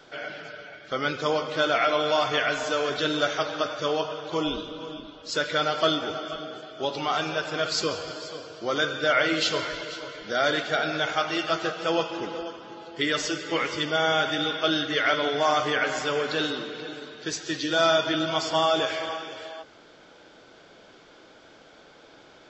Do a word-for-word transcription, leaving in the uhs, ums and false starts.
فمن توكل على الله عز وجل حق التوكل سكن قلبه واطمأنت نفسه ولذ عيشه، ذلك أن حقيقة التوكل هي صدق اعتماد القلب على الله عز وجل في استجلاب المصالح